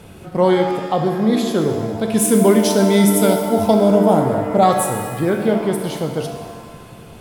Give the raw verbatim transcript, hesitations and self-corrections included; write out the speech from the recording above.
Projekt Aby w mieście Lublin. Takie symboliczne miejsce uhonorowania pracy Wielkiej Orkiestry Świątecznej.